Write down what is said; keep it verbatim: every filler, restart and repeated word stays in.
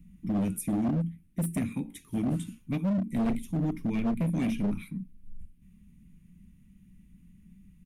Vibration ist der Hauptgrund, warum Elektromotoren Geräusche machen.